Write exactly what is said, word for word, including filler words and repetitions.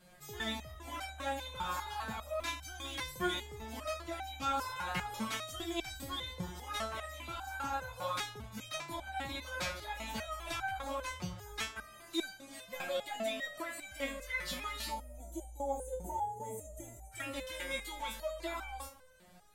President,